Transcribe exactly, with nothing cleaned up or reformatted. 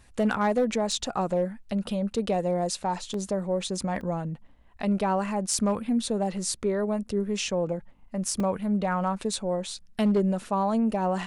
Then either dressed to other, and came together as fast as their horses might run. And Galahad smote him so that his spear went through his shoulder, and smote him down off his horse, and in the falling Galahad